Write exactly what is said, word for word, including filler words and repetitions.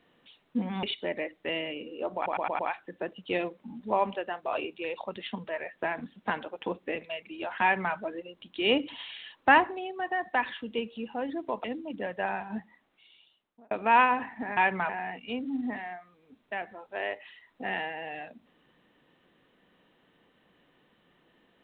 برسه یا با مؤسساتی که وام دادن با ایده‌های خودشون برسن، مثل صندوق توسعه ملی یا هر موارد دیگه. بعد می اومدن بخشودگی ها رو با هم میدادن و هر این در واقع